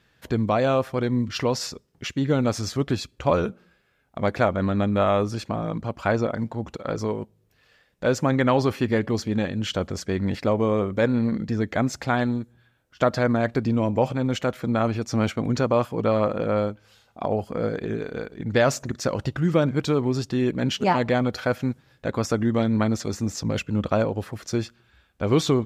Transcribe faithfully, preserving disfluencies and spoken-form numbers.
auf dem Weiher vor dem Schloss spiegeln, das ist wirklich toll. Aber klar, wenn man dann da sich mal ein paar Preise anguckt, also da ist man genauso viel Geld los wie in der Innenstadt. Deswegen, ich glaube, wenn diese ganz kleinen Stadtteilmärkte, die nur am Wochenende stattfinden, da habe ich jetzt zum Beispiel in Unterbach oder äh, auch äh, in Wersten gibt es ja auch die Glühweinhütte, wo sich die Menschen ja. immer gerne treffen. Da kostet der Glühwein meines Wissens zum Beispiel nur drei Euro fünfzig. Da wirst du